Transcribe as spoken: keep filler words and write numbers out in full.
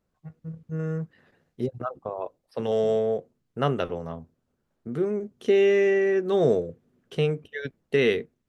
うん、いや、なんか、その、なんだろうな。文系の研究って、